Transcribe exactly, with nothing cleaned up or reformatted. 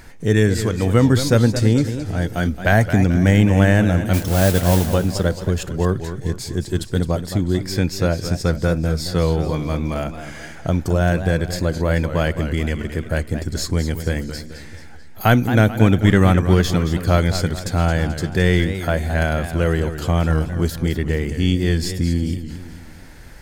It is, what, November seventeenth. I, I'm back in the mainland. I'm, I'm glad that all the buttons that I pushed worked. It's it's, it's been about two weeks since uh, since I've done this, so I'm I'm, uh, I'm glad that it's like riding a bike and being able to get back into the swing of things. I'm not going to beat around the bush, and I'm going to be cognizant of time. Today, I have Larry O'Connor with me today. He is the